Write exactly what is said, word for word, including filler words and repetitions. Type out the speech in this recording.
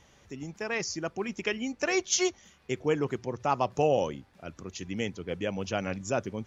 gli interessi, la politica, gli intrecci, e quello che portava poi al procedimento che abbiamo già analizzato e